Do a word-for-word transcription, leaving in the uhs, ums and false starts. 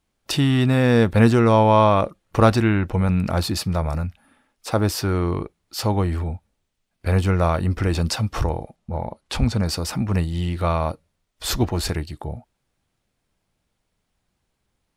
라틴의 베네수엘라와 브라질을 보면 알 수 있습니다만은 차베스 서거 이후 베네수엘라 인플레이션 천 퍼센트, 뭐 총선에서 삼분의 이가 수구 보수 세력이고